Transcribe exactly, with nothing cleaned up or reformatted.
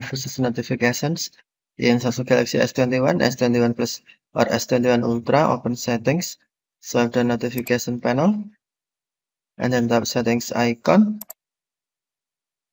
Versus notifications in Samsung Galaxy S twenty-one, S twenty-one Plus, or S twenty-one Ultra. Open settings, select the notification panel, and then tap settings icon.